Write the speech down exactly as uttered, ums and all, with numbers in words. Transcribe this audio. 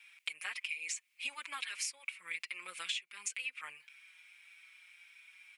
In that case, he would not have sought for it in Mother Chupin's apron.